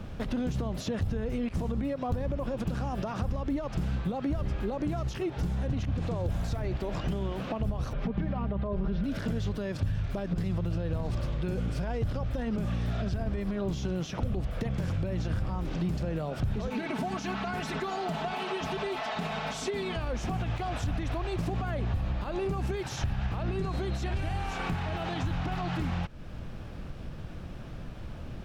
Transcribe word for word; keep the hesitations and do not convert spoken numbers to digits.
De ruststand, zegt uh, Erik van der Meer, maar we hebben nog even te gaan. Daar gaat Labiat, Labiat, Labiat schiet en die schiet op de hoogte. Zei ik toch, nul nul. Panamag Fortuna, dat overigens niet gewisseld heeft bij het begin van de tweede helft, de vrije trap nemen. En zijn we inmiddels een seconde of dertig bezig aan die tweede helft. Is het nu de voorzet, daar is de goal, nee dit is er niet. Sierhuis, wat een kans, het is nog niet voorbij. Halilovic, Halilovic zegt het en dan is het penalty.